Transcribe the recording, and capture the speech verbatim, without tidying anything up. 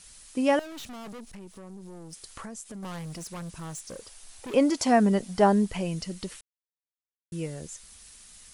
The yellowish marbled paper on the walls depressed the mind as one passed it. The indeterminate, dun paint had deformed years.